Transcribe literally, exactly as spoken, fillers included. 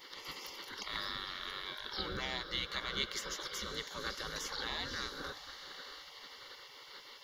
On a des cavaliers qui sont sortis en épreuve internationale.